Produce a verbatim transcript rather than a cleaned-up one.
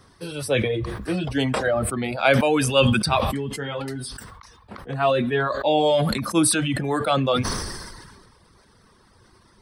This is just like a this is a dream trailer for me. I've always loved the Top Fuel trailers and how like they're all inclusive. You can work on the